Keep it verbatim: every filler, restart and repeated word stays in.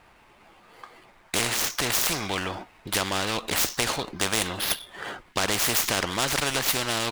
Este símbolo, llamado espejo de Venus, parece estar más relacionado